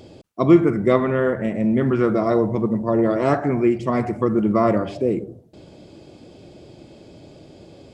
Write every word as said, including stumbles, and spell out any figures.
I believe that the governor and, and members of the Iowa Republican Party are actively trying to further divide our state.